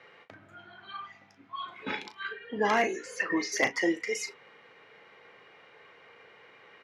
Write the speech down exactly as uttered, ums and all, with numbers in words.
Wise who settled this.